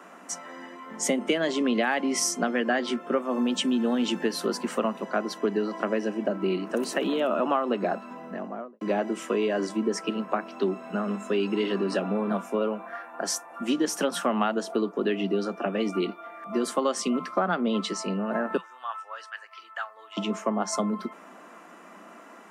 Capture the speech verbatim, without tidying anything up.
Centenas de milhares, na verdade, provavelmente milhões de pessoas que foram tocadas por Deus através da vida dele. Então isso aí é, é o maior legado, né? O maior legado foi as vidas que ele impactou. Não, não foi a Igreja Deus e Amor, não foram as vidas transformadas pelo poder de Deus através dele. Deus falou assim muito claramente, assim, não é que eu ouvi uma voz, mas aquele download de informação muito